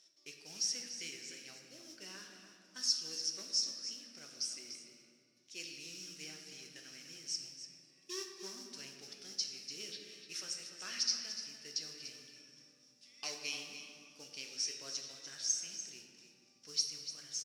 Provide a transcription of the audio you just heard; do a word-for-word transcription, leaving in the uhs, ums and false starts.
E com certeza, em algum lugar, as flores vão sorrir para você. Que linda é a vida, não é mesmo? E o quanto é importante viver e fazer parte da vida de alguém. Alguém com quem você pode contar sempre, pois tem um coração